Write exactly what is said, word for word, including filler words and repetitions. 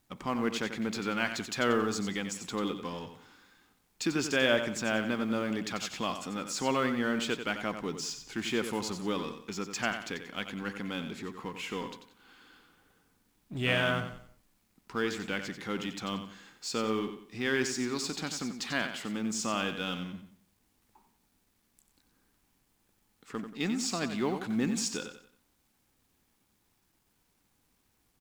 upon which I committed an act of terrorism against the toilet bowl. To this day, I can say I've never knowingly touched cloth, and that swallowing your own shit back upwards, through sheer force of will, is a tactic I can recommend if you're caught short. Yeah. Um, praise redacted Koji Tom. So here is, he's also attached some tat from inside, um, from inside York Minster.